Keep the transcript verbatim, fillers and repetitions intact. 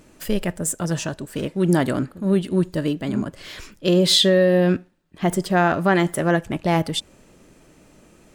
féket, az, az a satúfék, úgy nagyon, úgy, úgy tövékbe nyomod. És hát, hogyha van egyszer valakinek lehetőség,